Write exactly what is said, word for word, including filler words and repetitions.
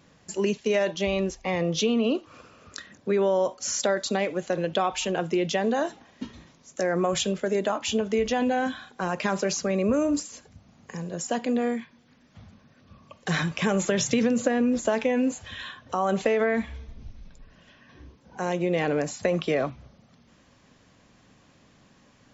Lethea, Janes, and Jeannie. We will start tonight with an adoption of the agenda. Is there a motion for the adoption of the agenda? Uh, Councillor Sweeney moves, and a seconder. Uh, Councillor Stevenson seconds. All in favor? Uh, unanimous. Thank you.